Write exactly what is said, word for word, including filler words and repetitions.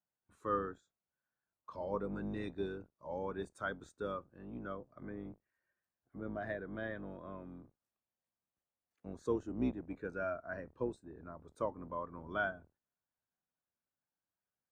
first, called him a nigga, all this type of stuff. And, you know, I mean, I remember I had a man on um on social media because I, I had posted it and I was talking about it on live.